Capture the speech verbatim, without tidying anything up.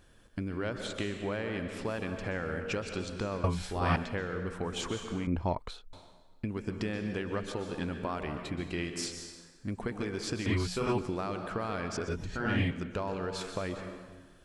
And the rest gave way and fled in terror, just as doves fly in terror before swift-winged hawks. And with a din they rustled in a body to the gates, and quickly the city was filled with loud cries at the turning of the dolorous fight.